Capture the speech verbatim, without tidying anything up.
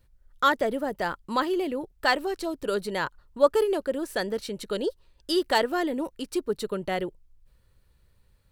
ఆ తరువాత మహిళలు కర్వా చౌత్ రోజున ఒకరినొకరు సందర్శించుకొని ఈ కర్వాలను ఇచ్చిపుచ్చుకుంటారు.